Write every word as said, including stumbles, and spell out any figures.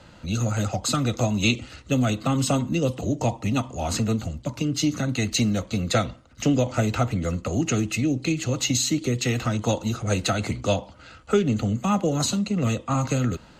呢個係學生嘅抗議，因為擔心呢個島國捲入華盛頓同北京之間嘅戰略競爭。中國係太平洋島嶼主要基礎設施嘅借貸國以及係債權國。去年同巴布亞新幾內亞嘅